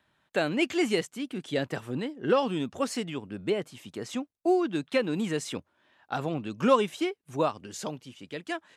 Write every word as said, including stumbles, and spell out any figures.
un ecclésiastique qui intervenait lors d'une procédure de béatification ou de canonisation. Avant de glorifier, voire de sanctifier quelqu'un,